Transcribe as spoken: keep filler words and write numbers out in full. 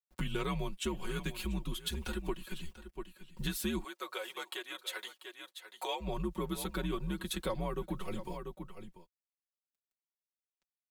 ପିଲାର ମଞ୍ଚ ଭୟ ଦେଖି ମୁଁ ଦୁଶ୍ଚିନ୍ତାରେ ପଡ଼ିଗଲି ଯେ ସେ ହୁଏତ ଗାଇବା କ୍ୟାରିୟର ଛାଡ଼ି କମ୍ ଅନୁପ୍ରବେଶକାରୀ ଅନ୍ୟ କିଛି କାମ ଆଡ଼କୁ ଢଳିବ।